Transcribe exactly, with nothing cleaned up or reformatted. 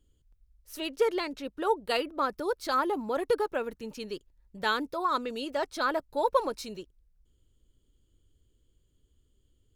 Switzerland ట్రిప్లో guide మాతో చాలా మొరటుగా ప్రవర్తించింది, దాంతో ఆమె మీద చాలా కోపమొచ్చింది.